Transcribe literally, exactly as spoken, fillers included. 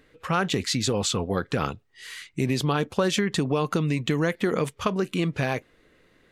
projects he's also worked on. It is my pleasure to welcome the Director of Public Impact,